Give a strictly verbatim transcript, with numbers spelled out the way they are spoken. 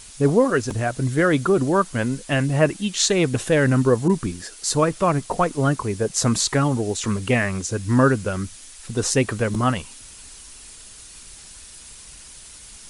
They were, as it happened, very good workmen, and had each saved a fair number of rupees, so I thought it quite likely that some scoundrels from the gangs had murdered them for the sake of their money.